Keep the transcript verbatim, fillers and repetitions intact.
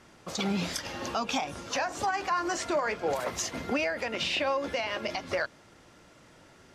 To me. Okay, just like on the storyboards, we are going to show them at their